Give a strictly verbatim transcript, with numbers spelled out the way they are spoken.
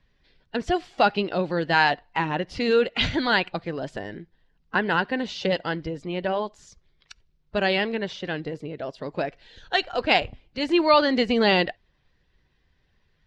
I'm so fucking over that attitude. And like, okay, listen, I'm not going to shit on Disney adults, but I am going to shit on Disney adults real quick. Like, okay, Disney World and Disneyland,